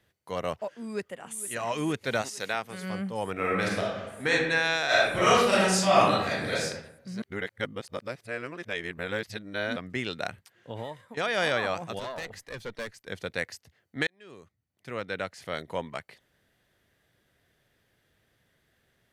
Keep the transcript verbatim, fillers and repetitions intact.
Och, och utedass. Ja, utedass. Där fanns mm. Fantomen och det mesta. Men äh, på något sätt svalnade här intresset. Mm. Nu är det köpmest att det är lite David med lösen äh, bilder. Uh-huh. Ja, ja, ja. ja. Alltså wow. text efter text efter text. Men nu tror jag det är dags för en comeback.